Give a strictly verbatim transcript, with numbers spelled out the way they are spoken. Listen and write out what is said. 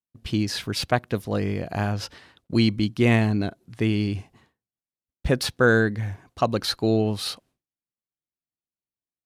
piece, respectively, as we begin the Pittsburgh Public Schools